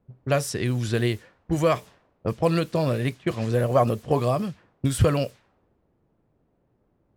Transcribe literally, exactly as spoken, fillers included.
place et où vous allez pouvoir euh, prendre le temps de la lecture quand vous allez revoir notre programme. Nous allons